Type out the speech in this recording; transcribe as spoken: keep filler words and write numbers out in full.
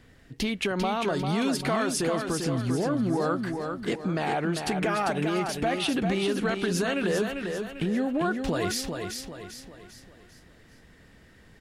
Teacher, mom, a used car salesperson, your work, it matters to God, and He expects you to be His representative in your workplace.